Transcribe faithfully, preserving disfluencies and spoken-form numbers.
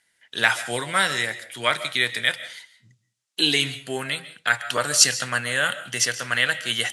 la forma de actuar que quiere tener, le imponen actuar de cierta manera, de cierta manera que ella